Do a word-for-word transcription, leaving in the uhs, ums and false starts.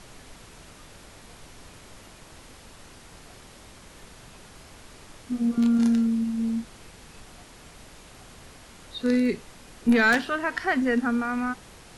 嗯，所以女儿说她看见她妈妈